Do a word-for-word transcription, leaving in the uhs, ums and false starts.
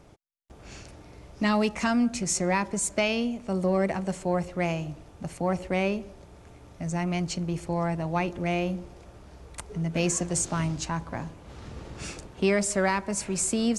Now we come to Serapis Bey, the Lord of the Fourth Ray. The fourth ray, as I mentioned before, the white ray in the base of the spine chakra. Here Serapis receives